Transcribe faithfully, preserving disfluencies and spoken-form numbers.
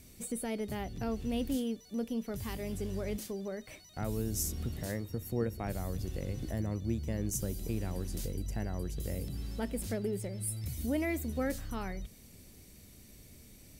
Decided that, oh, maybe looking for patterns in words will work. I was preparing for four to five hours a day, and on weekends, like eight hours a day, ten hours a day. Luck is for losers. Winners work hard.